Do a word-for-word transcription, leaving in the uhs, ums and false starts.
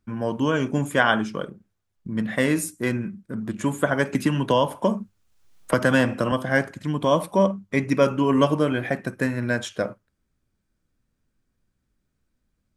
الموضوع يكون فيه عالي شوية، من حيث إن بتشوف في حاجات كتير متوافقة. فتمام، طالما في حاجات كتير متوافقة ادي بقى الضوء الأخضر للحتة التانية اللي هتشتغل.